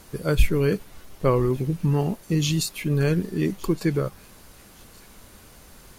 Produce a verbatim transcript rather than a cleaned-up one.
est assurée par le groupement Egis Tunnels et Coteba.